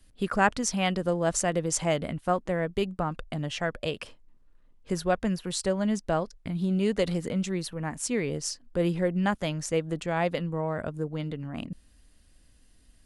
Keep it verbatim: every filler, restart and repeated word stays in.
He clapped his hand to the left side of his head and felt there a big bump and a sharp ache. His weapons were still in his belt, and he knew that his injuries were not serious, but he heard nothing save the drive and roar of the wind and rain.